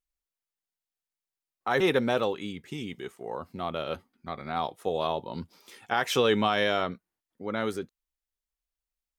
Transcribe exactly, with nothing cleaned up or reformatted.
I made a metal E P before, not a not an out full album. Actually, my um, when I was a